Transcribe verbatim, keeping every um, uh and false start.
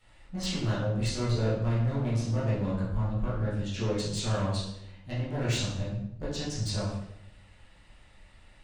Mister Lamb bestows a by no means loving look upon the partner of his joys and sorrows, and he mutters something, but checks himself.